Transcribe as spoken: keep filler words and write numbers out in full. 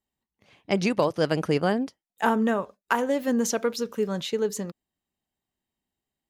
And you both live in Cleveland? Um, no, I live in the suburbs of Cleveland. She lives in